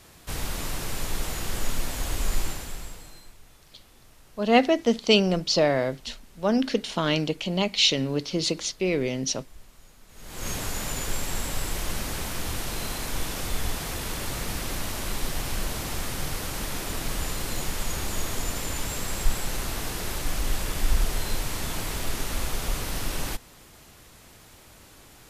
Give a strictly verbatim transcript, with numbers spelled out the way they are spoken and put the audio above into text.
Whatever the thing observed, one could find a connection with his experience of